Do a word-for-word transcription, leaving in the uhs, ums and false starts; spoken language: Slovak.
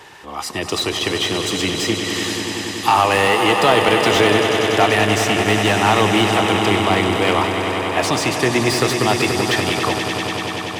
Vlastne to sú ešte väčšinou cudzinci. Ale je to aj preto, že Taliani si ich vedia narobiť a preto ich majú veľa. Ja som si vtedy myslel na tých mučeníkov.